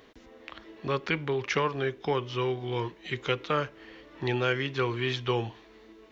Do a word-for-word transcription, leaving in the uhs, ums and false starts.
Да ты был черный кот за углом и кота ненавидел весь дом.